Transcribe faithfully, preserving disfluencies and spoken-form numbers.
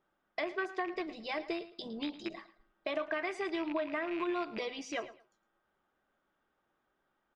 Es bastante brillante y nítida, pero carece de un buen ángulo de visión.